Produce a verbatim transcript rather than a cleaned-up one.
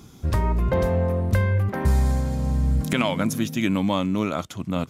Genau, ganz wichtige Nummer null acht hundert